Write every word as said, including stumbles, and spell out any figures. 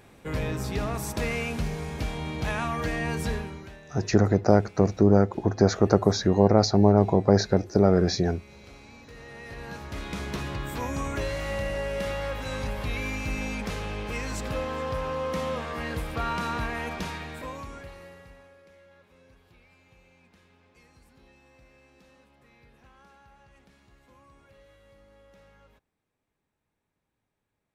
Atxiloketak, torturak, urte askotako zigorra Zamorako epaiz kartzela berezian.